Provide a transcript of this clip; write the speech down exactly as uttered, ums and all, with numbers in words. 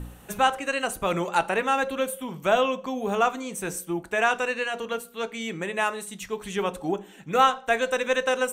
Zpátky tady na spawnu a tady máme tuhle tu velkou hlavní cestu, která tady jde na tohle takový mini náměstíčko křižovatku. No a takhle tady vede tahle